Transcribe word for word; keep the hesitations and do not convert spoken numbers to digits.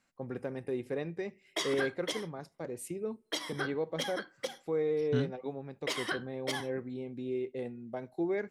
completamente diferente. Eh, creo que lo más parecido que me llegó a pasar fue ¿Mm? en algún momento que tomé un Airbnb en Vancouver